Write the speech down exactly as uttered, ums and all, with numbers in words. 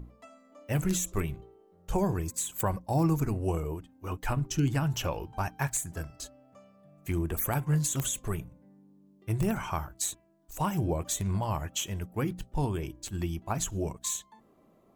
Every spring, tourists from all over the world will come to Yangzhou by accident, feel the fragrance of spring. In their hearts, fireworks in March and the great poet Li Bai's works